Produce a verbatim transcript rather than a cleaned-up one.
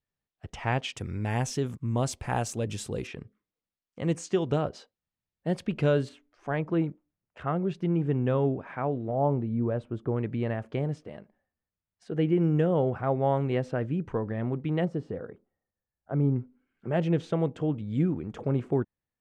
attached to massive must-pass legislation. And it still does. That's because, frankly, Congress didn't even know how long the U S was going to be in Afghanistan. So they didn't know how long the S I V program would be necessary. I mean, imagine if someone told you in twenty fourteen